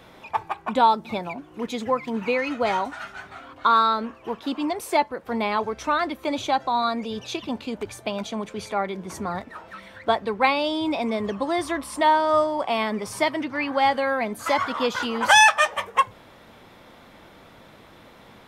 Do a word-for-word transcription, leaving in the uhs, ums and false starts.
dog kennel, which is working very well. Um, we're keeping them separate for now. We're trying to finish up on the chicken coop expansion, which we started this month. But the rain and then the blizzard snow and the seven degree weather and septic issues